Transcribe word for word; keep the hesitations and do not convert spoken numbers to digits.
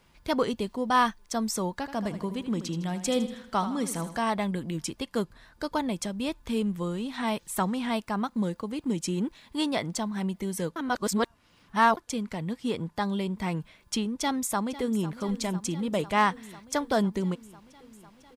Theo Bộ Y tế Cuba, trong số các ca bệnh cô vít mười chín nói trên, có mười sáu ca đang được điều trị tích cực. Cơ quan này cho biết thêm với sáu mươi hai ca mắc mới cô vít mười chín ghi nhận trong hai mươi tư giờ trên cả nước hiện tăng lên thành chín trăm sáu mươi tư nghìn không trăm chín mươi bảy ca. Trong tuần từ